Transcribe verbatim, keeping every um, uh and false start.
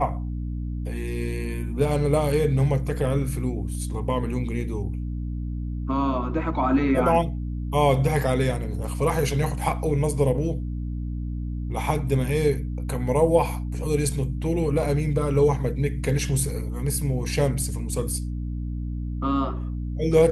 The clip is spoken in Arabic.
إيه، لا انا لا ايه ان هم اتكلوا على الفلوس ال اربعة مليون جنيه دول. اه ضحكوا عليه يعني. طبعا. اه اتضحك عليه يعني من الاخر، فراح عشان ياخد حقه والناس ضربوه لحد ما ايه كان مروح مش قادر يسند طوله، لقى مين بقى اللي هو احمد مكي، كان اسمه كان اسمه شمس في المسلسل. اه قال له